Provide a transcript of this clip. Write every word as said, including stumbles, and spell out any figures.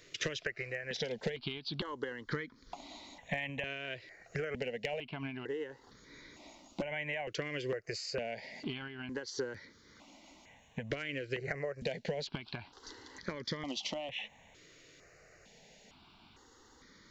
prospecting down this little creek here. It's a gold bearing creek, and uh, a little bit of a gully coming into it here. But I mean, the old timers worked this uh, area, and that's uh, the bane of the modern day prospector. Old timers trash.